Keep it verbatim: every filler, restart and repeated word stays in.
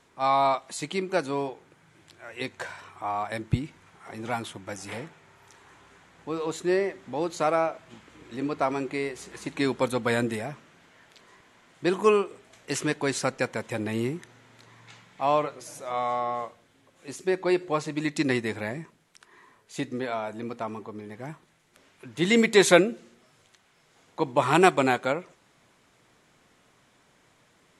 सिक्किम का जो एक एमपी इंद्रांग सुब्बा जी है, वो उसने बहुत सारा लिम्बू तामाङ के सीट के ऊपर जो बयान दिया, बिल्कुल इसमें कोई सत्य तथ्य नहीं है और आ, इसमें कोई पॉसिबिलिटी नहीं देख रहा है सीट में लिम्बू तामाङ को मिलने का। डिलिमिटेशन को बहाना बनाकर